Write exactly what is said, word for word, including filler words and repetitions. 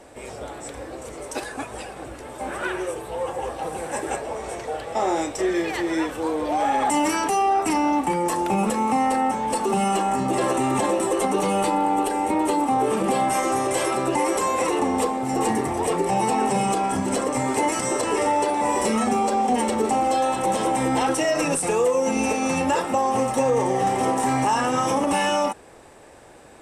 One, two, three, four, one.